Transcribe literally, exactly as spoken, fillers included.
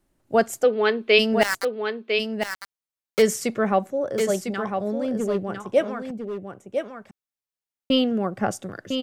What's the one thing What's that the one thing that is super helpful is, is like super not helpful only do we like want to get more do we want to get more gain more customers